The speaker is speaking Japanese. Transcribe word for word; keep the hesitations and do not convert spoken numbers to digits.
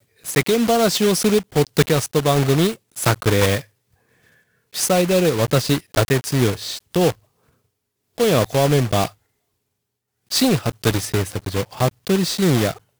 世間話をするポッドキャスト番組、作例。主催である私、伊達剛と、今夜はコアメンバー、新服部製作所、服部深也